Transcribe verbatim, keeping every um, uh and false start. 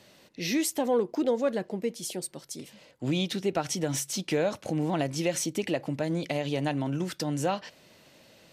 Juste avant le coup d'envoi de la compétition sportive. Oui, tout est parti d'un sticker promouvant la diversité que la compagnie aérienne allemande Lufthansa